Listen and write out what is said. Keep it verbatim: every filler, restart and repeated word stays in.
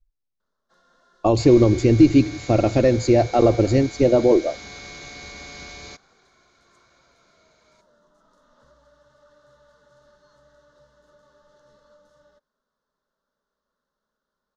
El seu nom científic fa referència a la presència de volva.